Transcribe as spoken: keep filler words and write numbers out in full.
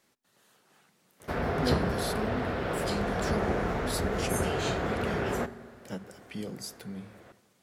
Then the song from the drum section began. That appeals to me.